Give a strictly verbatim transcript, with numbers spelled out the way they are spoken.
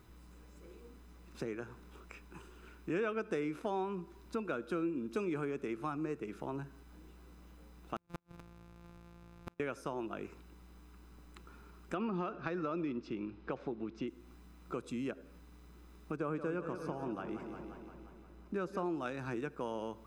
死啦！如果有個地方，宗教最唔中意去嘅地方係咩地方咧？一個喪禮。咁喺喺兩年前個復活節個主日，我就去咗一個喪禮。呢個喪禮係一個